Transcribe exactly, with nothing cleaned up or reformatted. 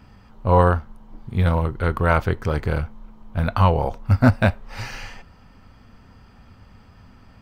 or you know, a, a graphic like a an owl.